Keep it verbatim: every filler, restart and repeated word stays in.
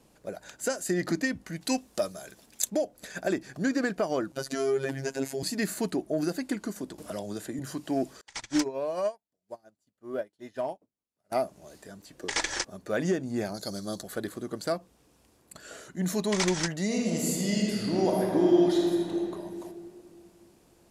Voilà, ça c'est les côtés plutôt pas mal. Bon, allez, mieux que des belles paroles, parce que les lunettes elles font aussi des photos. On vous a fait quelques photos. Alors on vous a fait une photo dehors, pour voir un petit peu avec les gens. Voilà, on était un petit peu, un peu alien hier hein, quand même, hein, pour faire des photos comme ça. Une photo de nos buildings, ici, toujours à gauche,